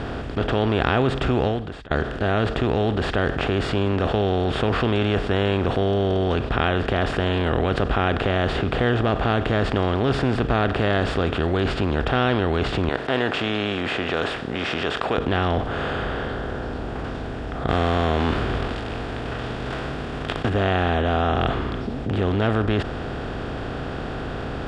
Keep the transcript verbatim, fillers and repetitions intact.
but told me I was too old to start. That I was too old to start chasing the whole social media thing, the whole like podcast thing, or what's a podcast? Who cares about podcasts? No one listens to podcasts. Like, you're wasting your time, you're wasting your energy. You should just you should just quit now. Um, that uh, you'll never be